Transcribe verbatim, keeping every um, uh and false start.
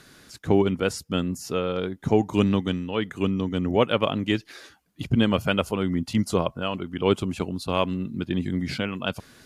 Co-Investments, äh, Co-Gründungen, Neugründungen, whatever angeht. Ich bin ja immer Fan davon, irgendwie ein Team zu haben, ja, und irgendwie Leute um mich herum zu haben, mit denen ich irgendwie schnell und einfach